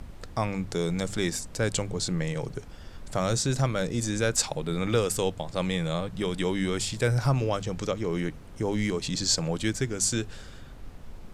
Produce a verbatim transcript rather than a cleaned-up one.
on 的 Netflix 在中国是没有的，反而是他们一直在炒的那热搜榜上面，然后有鱿鱼游戏，但是他们完全不知道鱿鱼鱿鱼游戏是什么。我觉得这个是